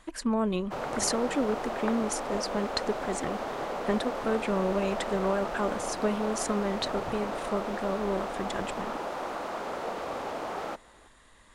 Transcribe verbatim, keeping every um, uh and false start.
Next morning, the soldier with the green whiskers went to the prison, and took Virgil away to the royal palace, where he was summoned to appear before the girl ruler for judgment.